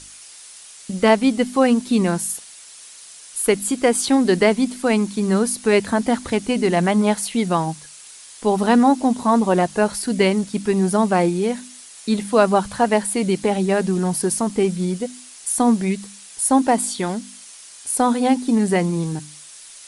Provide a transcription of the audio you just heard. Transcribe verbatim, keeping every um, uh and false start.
David Fuenquinos. Cette citation de David Fuenquinos peut être interprétée de la manière suivante. Pour vraiment comprendre la peur soudaine qui peut nous envahir, il faut avoir traversé des périodes où l'on se sentait vide, sans but, sans passion, sans rien qui nous anime.